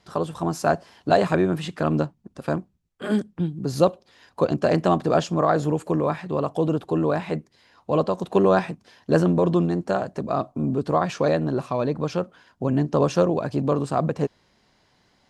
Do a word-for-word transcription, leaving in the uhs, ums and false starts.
تخلصه في خمس ساعات. لا يا حبيبي مفيش الكلام ده، انت فاهم. بالظبط. كو- انت انت ما بتبقاش مراعي ظروف كل واحد، ولا قدرة كل واحد، ولا طاقة كل واحد. لازم برضو ان انت تبقى بتراعي شوية ان اللي حواليك بشر، وان انت بشر، واكيد برضو ساعات بتهد.